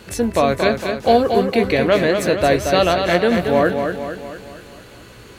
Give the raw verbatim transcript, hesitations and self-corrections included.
Jackson Parker और उनके cameraman सत्ताईस साल एडम वार्ड